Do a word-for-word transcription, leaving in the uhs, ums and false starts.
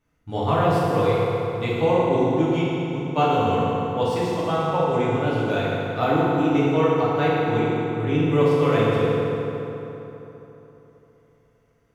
মহাৰাষ্ট্ৰই দেশৰ ঔদ্যোগিক উৎপাদনৰ পঁচিছ শতাংশ অৰিহণা যোগায় আৰু ই দেশৰ আটাইতকৈ ঋণগ্ৰস্ত ৰাজ্য।